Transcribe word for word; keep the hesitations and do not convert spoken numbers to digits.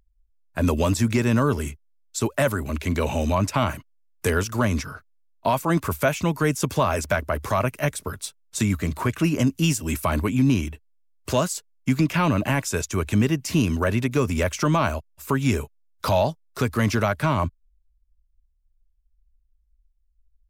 And the ones who get in early so everyone can go home on time. There's Grainger, offering professional-grade supplies backed by product experts so you can quickly and easily find what you need. Plus, you can count on access to a committed team ready to go the extra mile for you. Call, click Grainger dot com.